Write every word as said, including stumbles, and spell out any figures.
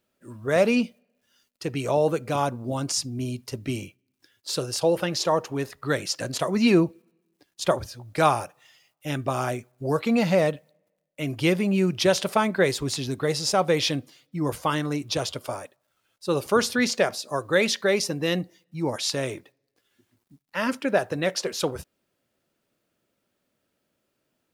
ready to be all that God wants me to be. So this whole thing starts with grace. Doesn't start with you, start with God. And by working ahead and giving you justifying grace, which is the grace of salvation, you are finally justified. So the first three steps are grace, grace, and then you are saved. After that, the next step, so with